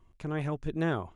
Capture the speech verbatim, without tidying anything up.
Can I help it now?